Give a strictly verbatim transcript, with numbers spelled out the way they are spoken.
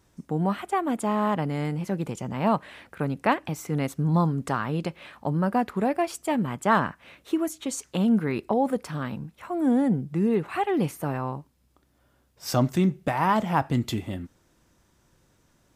뭐뭐 하자마자 라는 해석이 되잖아요. 그러니까 as soon as mom died, 엄마가 돌아가시자마자 he was just angry all the time. 형은 늘 화를 냈어요. Something bad happened to him.